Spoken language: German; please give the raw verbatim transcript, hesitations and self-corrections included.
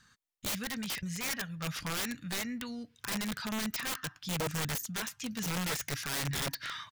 Ich würde mich sehr darüber freuen, wenn du einen Kommentar abgeben würdest, was dir besonders gefallen hat